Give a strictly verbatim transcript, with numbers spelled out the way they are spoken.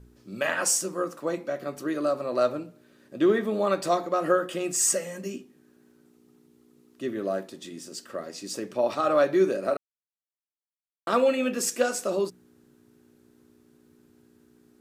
Massive earthquake back on three eleven eleven. And do we even want to talk about Hurricane Sandy? Give your life to Jesus Christ. You say, Paul, how do I do that? How do I... I won't even discuss the whole...